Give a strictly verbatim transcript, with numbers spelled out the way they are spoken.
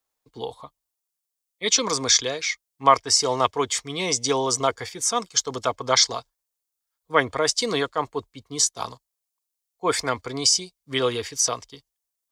Плохо. И о чем размышляешь? Марта села напротив меня и сделала знак официантке, чтобы та подошла. Вань, прости, но я компот пить не стану. Кофе нам принеси, велел я официантке.